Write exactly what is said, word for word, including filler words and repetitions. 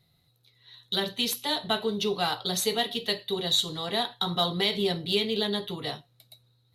L'artista va conjugar la seva arquitectura sonora amb el medi ambient i la natura.